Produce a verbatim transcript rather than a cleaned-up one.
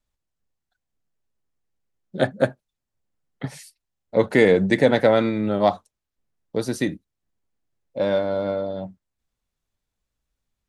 اوكي، اديك انا كمان واحده. بص يا سيدي. آه